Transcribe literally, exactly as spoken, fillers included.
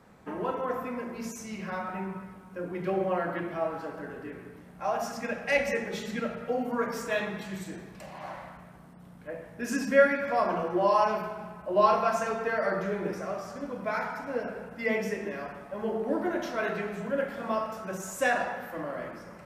And one more thing that we see happening that we don't want our good paddlers out there to do. Alex is going to exit, but she's going to overextend too soon. Okay? This is very common. A lot of a lot of us out there are doing this. Alex is going to go back to the, the exit now, and what we're going to try to do is we're going to come up to the setup from our exit.